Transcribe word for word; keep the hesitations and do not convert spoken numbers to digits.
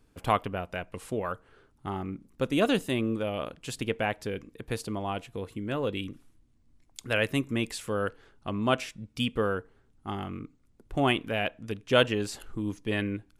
I've talked about that before. Um, but the other thing, though, just to get back to epistemological humility, that I think makes for a much deeper um, point that the judges who've been